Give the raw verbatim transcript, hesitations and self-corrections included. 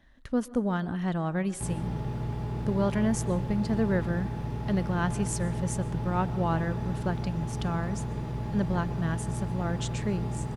'Twas the one I had already seen, the wilderness sloping to the river, and the glassy surface of the broad water reflecting the stars and the black masses of large trees.